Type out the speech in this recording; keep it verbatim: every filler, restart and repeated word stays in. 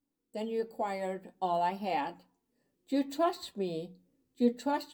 Then you acquired all I had. Do you trust me? Do you trust